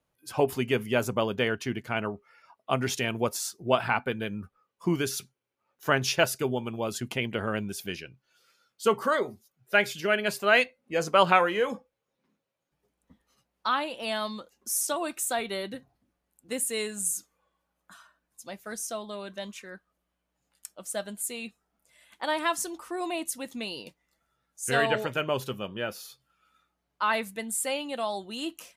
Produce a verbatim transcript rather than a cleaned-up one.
hopefully give Jezebel a day or two to kind of understand what's what happened and who this Francesca woman was who came to her in this vision. So, crew, thanks for joining us tonight. Jezebel, how are you? I am so excited. This is it's my first solo adventure of seventh Sea. And I have some crewmates with me. So Very different than most of them, yes. I've been saying it all week.